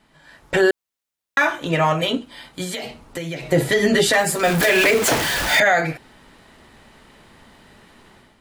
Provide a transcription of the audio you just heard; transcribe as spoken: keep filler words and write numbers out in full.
Ingen aning. Jätte, jättefin. Det känns som en väldigt hög